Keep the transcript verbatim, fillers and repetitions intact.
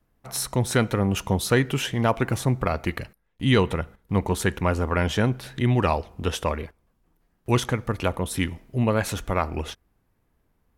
se concentra nos conceitos e na aplicação prática, e outra, num conceito mais abrangente e moral da história. Hoje quero partilhar consigo uma dessas parábolas.